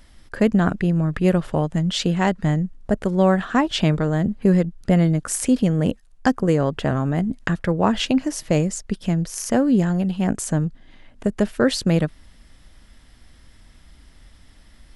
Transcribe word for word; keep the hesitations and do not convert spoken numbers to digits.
could not be more beautiful than she had been, but the Lord High Chamberlain, who had been an exceedingly ugly old gentleman, after washing his face, became so young and handsome that the first maid of